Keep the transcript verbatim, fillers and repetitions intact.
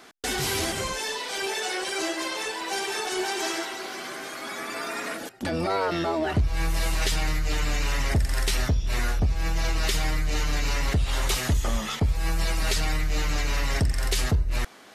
The lawnmower.